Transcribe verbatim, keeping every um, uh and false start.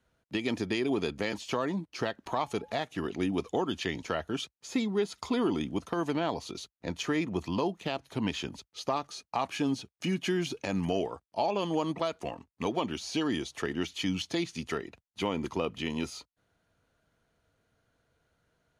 Dig into data with advanced charting, track profit accurately with order chain trackers, see risk clearly with curve analysis, and trade with low-capped commissions, stocks, options, futures, and more, all on one platform. No wonder serious traders choose Tasty Trade. Join the club, genius.